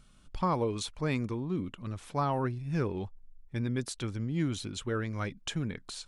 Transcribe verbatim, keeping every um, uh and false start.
Apollo's playing the lute on a flowery hill in the midst of the Muses wearing light tunics.